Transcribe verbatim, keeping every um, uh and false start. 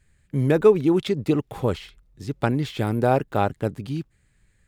مےٚ گوٚو یہ وٕچھتھ دل خۄش ز پننہ شاندار کارکردگی